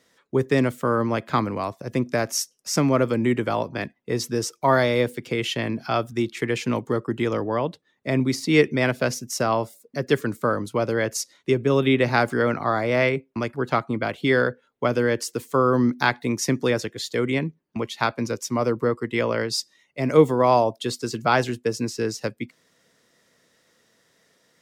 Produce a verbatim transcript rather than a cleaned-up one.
within a firm like Commonwealth. I think that's somewhat of a new development, is this R I A-ification of the traditional broker-dealer world. And we see it manifest itself at different firms, whether it's the ability to have your own R I A, like we're talking about here, whether it's the firm acting simply as a custodian, which happens at some other broker-dealers. And overall, just as advisors' businesses have become